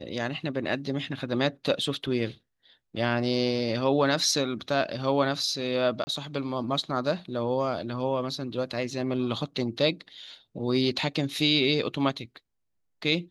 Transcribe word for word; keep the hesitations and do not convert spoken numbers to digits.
يعني احنا بنقدم احنا خدمات سوفت وير. يعني هو نفس البتاع، هو نفس بقى صاحب المصنع ده، لو هو اللي هو مثلا دلوقتي عايز يعمل خط انتاج ويتحكم فيه ايه اوتوماتيك. اوكي.